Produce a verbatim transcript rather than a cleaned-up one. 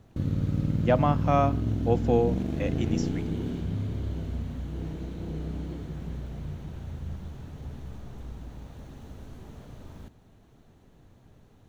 Yamaha, Ofo et Innisfree.